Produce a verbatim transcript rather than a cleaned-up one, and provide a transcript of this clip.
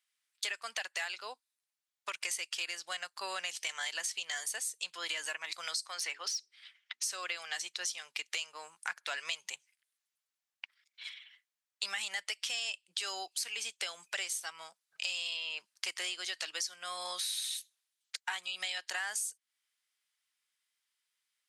quiero contarte algo porque sé que eres bueno con el tema de las finanzas y podrías darme algunos consejos sobre una situación que tengo actualmente. Imagínate que yo solicité un préstamo, eh, ¿qué te digo yo? Tal vez unos año y medio atrás,